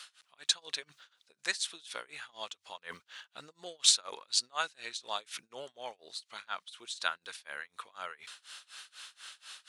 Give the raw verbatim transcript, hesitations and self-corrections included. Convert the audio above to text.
I told him that this was very hard upon him, and the more so as neither his life nor morals perhaps would stand a fair inquiry.